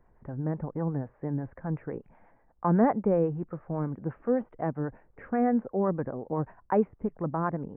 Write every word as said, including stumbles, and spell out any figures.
of mental illness in this country. On that day, he performed the first ever transorbital or ice pick lobotomy